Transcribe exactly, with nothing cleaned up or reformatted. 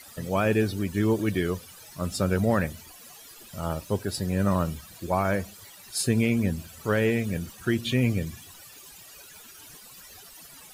and why it is we do what we do on Sunday morning, uh, focusing in on why singing and praying and preaching and